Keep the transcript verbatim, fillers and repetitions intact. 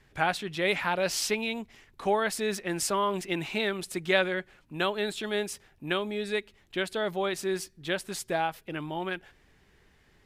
Pastor Jay had us singing choruses and songs and hymns together, no instruments, no music, just our voices, just the staff in a moment